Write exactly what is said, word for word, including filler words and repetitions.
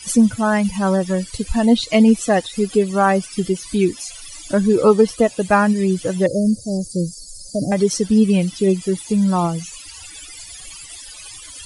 is inclined, however, to punish any such who give rise to disputes, or who overstep the boundaries of their own classes and are disobedient to existing laws.